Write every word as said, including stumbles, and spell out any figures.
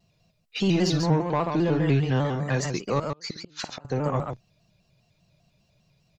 He is more popularly known as the early father of